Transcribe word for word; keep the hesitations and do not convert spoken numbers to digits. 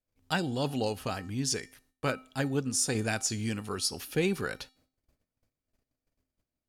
I love lo-fi music, but I wouldn't say that's a universal favorite.